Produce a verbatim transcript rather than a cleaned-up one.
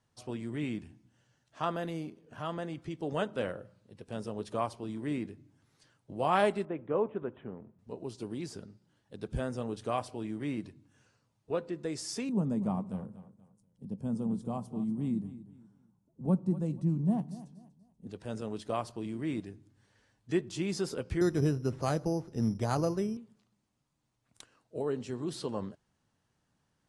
gospel you read. How many, how many people went there? It depends on which gospel you read. Why did they go to the tomb? What was the reason? It depends on which gospel you read. What did they see when they got there? It depends on which gospel you read. What did they do next? It depends on which gospel you read. Did Jesus appear to his disciples in Galilee or in Jerusalem?